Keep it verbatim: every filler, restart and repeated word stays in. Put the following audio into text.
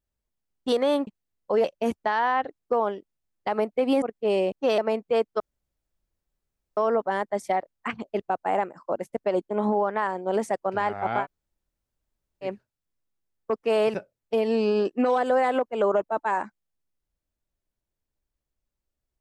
tienen que estar con la mente bien porque que obviamente to- todos lo van a tachar, "Ah, el papá era mejor, este pelito no jugó nada, no le sacó nada al Claro. papá, eh, porque O él, sea, él no va a lograr lo que logró el papá".